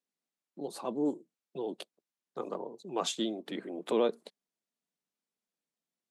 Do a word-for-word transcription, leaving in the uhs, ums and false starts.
もうサブのなんだろうマシーンというふうに捉え